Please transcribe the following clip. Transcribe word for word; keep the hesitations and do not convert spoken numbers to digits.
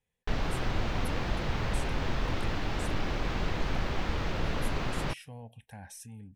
شغل، تحصیل،